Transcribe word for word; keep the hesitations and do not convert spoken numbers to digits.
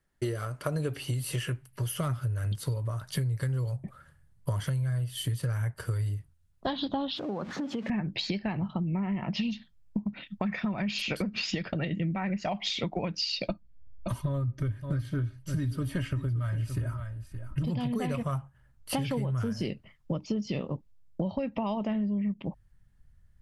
对呀，它那个皮其实不算很难做吧？就你跟着我，网上应该学起来还可以。但是但是我自己擀皮擀的很慢呀，就是我擀完十个皮，可能已经半个小时过去了。哦，对，但是自己做确实会慢一些啊。如对，果不但是但是贵的话，其实可以但是我自买。己我自己我会包，但是就是不